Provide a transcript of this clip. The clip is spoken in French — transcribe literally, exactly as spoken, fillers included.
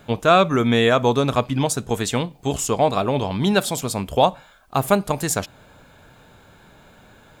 comptable, mais abandonne rapidement cette profession pour se rendre à Londres en mille neuf cent soixante-trois afin de tenter sa chance.